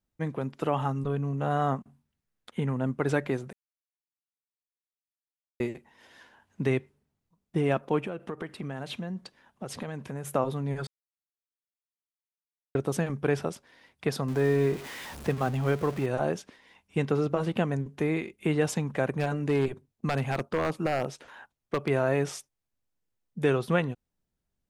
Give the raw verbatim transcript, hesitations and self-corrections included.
Me encuentro trabajando en una, en una empresa que es de, de, de apoyo al property management. Básicamente en Estados Unidos hay ciertas empresas que son de, de manejo de propiedades y entonces básicamente ellas se encargan de manejar todas las propiedades de los dueños.